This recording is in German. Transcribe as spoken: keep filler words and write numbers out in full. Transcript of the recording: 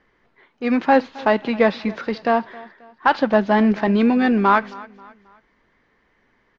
ebenfalls Zweitligaschiedsrichter, hatte bei seinen Vernehmungen Marx